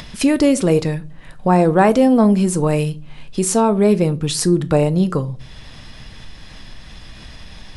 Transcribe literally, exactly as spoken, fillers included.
A few days later, while riding along his way, he saw a raven pursued by an eagle.